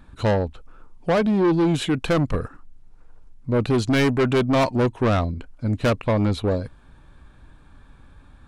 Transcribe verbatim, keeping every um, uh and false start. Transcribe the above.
called, "Why do you lose your temper?" But his neighbor did not look round and kept on his way.